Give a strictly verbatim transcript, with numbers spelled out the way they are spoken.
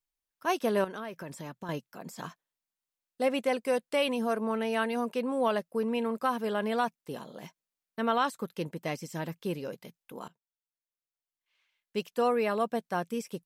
Kaikelle on aikansa ja paikkansa. Levitelkööt teinihormonejaan johonkin muualle kuin minun kahvilani lattialle. Nämä laskutkin pitäisi saada kirjoitettua. Victoria lopettaa tiski